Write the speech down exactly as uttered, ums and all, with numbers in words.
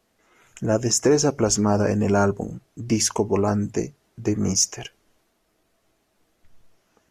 La destreza plasmada en el álbum "Disco Volante" de míster